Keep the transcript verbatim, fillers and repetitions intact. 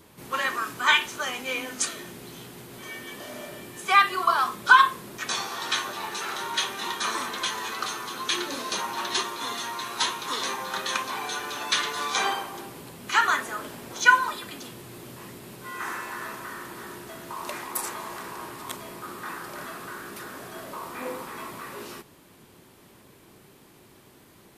Whatever that thing is. Stab you well. Hop! Come on, Zoe. Show them what you can do.